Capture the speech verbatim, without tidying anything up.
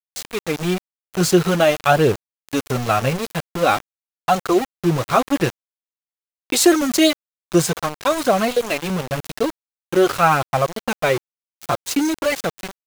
सिबिथायनि गोसो होनाय आरो जोथोन लानायनि थाखोआ आंखौ गोमोहाबहोदों। बिसोर मोनसे गोसोखांथाव जानाय-लोंनायनि मोन्दांथिखौ रोखा खालामनो थाखाय साबसिननिफ्राय साबसिन